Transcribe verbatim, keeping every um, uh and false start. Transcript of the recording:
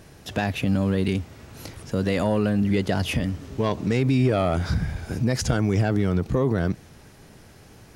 inspection already. So they all learned Yuejia Quan. Well, maybe uh, next time we have you on the program,